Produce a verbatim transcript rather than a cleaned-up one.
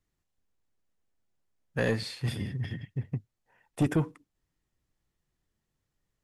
ماشي. تيتو.